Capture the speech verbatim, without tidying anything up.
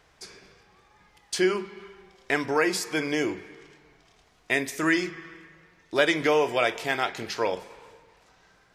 Two, embrace the new. And three, letting go of what I cannot control.